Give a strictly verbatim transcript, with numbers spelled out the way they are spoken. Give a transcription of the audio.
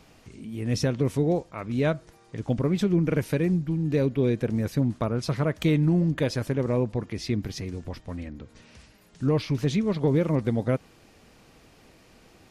Y en ese alto el fuego había el compromiso de un referéndum de autodeterminación para el Sáhara que nunca se ha celebrado porque siempre se ha ido posponiendo. Los sucesivos gobiernos democráticos